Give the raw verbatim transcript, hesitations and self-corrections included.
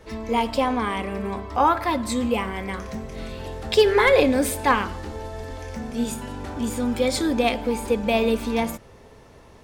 La chiamarono Oca Giuliana. Che male non sta? Vi, vi sono piaciute queste belle filastrocche?